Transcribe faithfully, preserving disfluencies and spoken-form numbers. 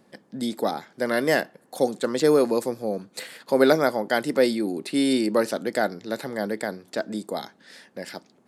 ดีกว่าดังนั้นเนี่ยคงจะไม่ใช่ work from home คงเป็นลักษณะของการที่ไปอยู่ที่บริษัทด้วยกันและทำงานด้วยกันจะดีกว่านะครับ